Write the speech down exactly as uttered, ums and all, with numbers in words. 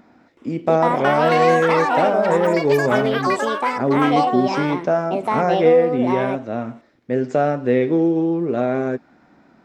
Iparra eta egoa, hau ikusita ageria da, beltza degula.